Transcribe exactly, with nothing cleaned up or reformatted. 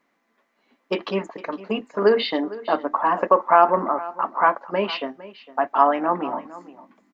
It gives the complete solution of the classical problem of approximation by polynomials.